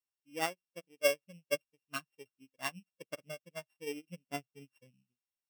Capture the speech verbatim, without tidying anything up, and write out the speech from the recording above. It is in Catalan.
Hi ha els que divideixen aquestes masses vibrants que permeten accedir en cas d'incendi.